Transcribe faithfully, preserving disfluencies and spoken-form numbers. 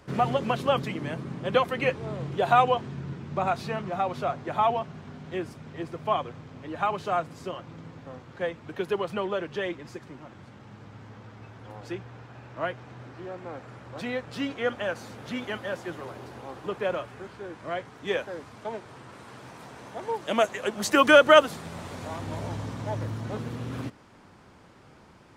Much love to you, man. And don't forget, Yahweh, Bahashem, Yahweh Shai. Yahweh is, is the Father, and Yahweh Shai is the Son. Okay? Because there was no letter J in sixteen hundreds. See? All right? G M S. Right? G M S. G M S Israelites. Okay. Look that up. Appreciate it. All right? Yeah. Okay. Come on. Come on. Am I, are we still good, brothers? Okay.